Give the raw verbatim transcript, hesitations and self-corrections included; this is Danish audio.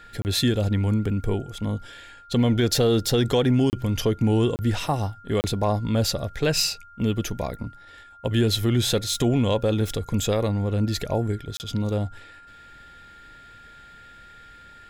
kan vi sige, at der har de mundbind på og sådan noget. Så man bliver taget, taget godt imod på en tryg måde, og vi har jo altså bare masser af plads nede på Tobakken. Og vi har selvfølgelig sat stolene op alt efter koncerterne, hvordan de skal afvikles og sådan noget der.